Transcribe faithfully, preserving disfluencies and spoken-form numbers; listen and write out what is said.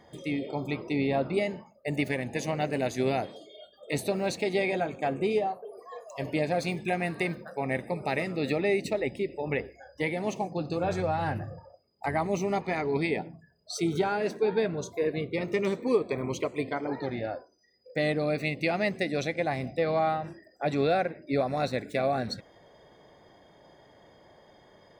conflictividad bien en diferentes zonas de la ciudad. Esto no es que llegue la alcaldía, empieza simplemente a imponer comparendos. Yo le he dicho al equipo, hombre, lleguemos con cultura ciudadana, hagamos una pedagogía. Si ya después vemos que definitivamente no se pudo, tenemos que aplicar la autoridad. Pero definitivamente yo sé que la gente va a ayudar y vamos a hacer que avance.